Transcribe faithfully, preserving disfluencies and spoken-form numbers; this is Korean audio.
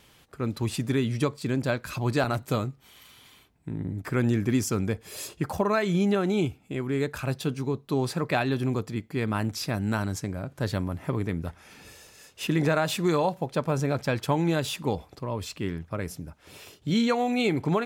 그런 도시들의 유적지는 잘 가보지 않았던 음, 그런 일들이 있었는데 이 코로나 이 년이 우리에게 가르쳐주고 또 새롭게 알려주는 것들이 꽤 많지 않나 하는 생각 다시 한번 해보게 됩니다. 힐링 잘 하시고요. 복잡한 생각 잘 정리하시고 돌아오시길 바라겠습니다. 이영옥님 굿모닝.